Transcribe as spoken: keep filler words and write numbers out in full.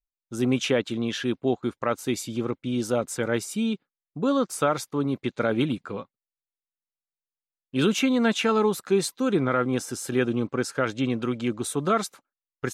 Замечательнейшей эпохой в процессе европеизации России было царствование Петра Великого. Изучение начала русской истории наравне с исследованием происхождения других государств